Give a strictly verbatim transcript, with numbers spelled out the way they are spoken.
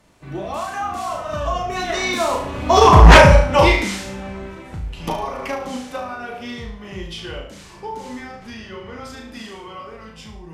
Buono! Oh mio Dio! Oh! Eh, no! Kim. Porca puttana Kimmich! Oh mio Dio, me lo sentivo però, te lo giuro!